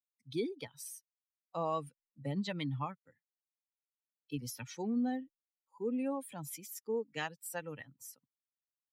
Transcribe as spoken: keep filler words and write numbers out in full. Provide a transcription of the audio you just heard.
Gigas av Benjamin Harper. Illustrationer Julio Francisco Garza Lorenzo.